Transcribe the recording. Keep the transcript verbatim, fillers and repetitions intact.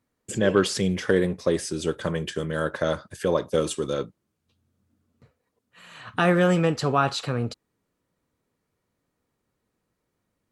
I've never seen Trading Places or Coming to America. I feel like those were the... I really meant to watch Coming to